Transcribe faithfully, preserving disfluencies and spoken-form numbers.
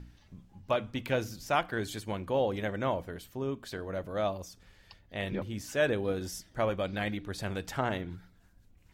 but because soccer is just one goal, you never know if there's flukes or whatever else. And yep. he said it was probably about ninety percent of the time